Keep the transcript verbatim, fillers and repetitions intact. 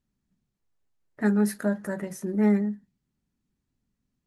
楽しかったですね。